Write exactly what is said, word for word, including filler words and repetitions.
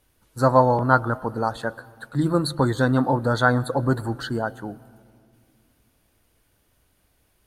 zawołał nagle Podlasiak, tkliwym spojrzeniem obdarzając obydwu przyjaciół.